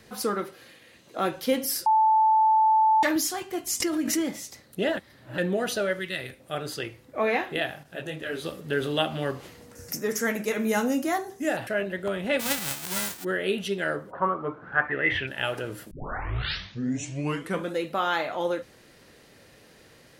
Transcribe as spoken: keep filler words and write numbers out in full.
sort of uh, kids. I was like, that still exist. Yeah, and more so every day, honestly. Oh, yeah? Yeah, I think there's there's a lot more. They're trying to get them young again? Yeah, trying. They're going, hey, wait, we're, we're aging our comic book population out of. Come and they buy all their.